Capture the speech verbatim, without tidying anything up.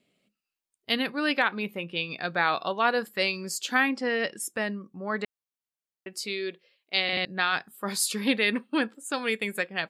And it really got me thinking about a lot of things, trying to spend more days in gratitude and not frustrated with so many things that can happen.